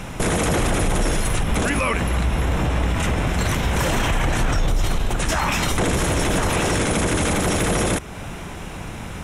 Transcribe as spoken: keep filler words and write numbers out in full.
Reloading.